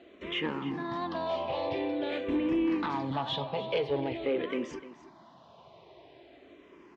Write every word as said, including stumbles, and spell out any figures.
Joe. I love shopping. It's one of my favorite things.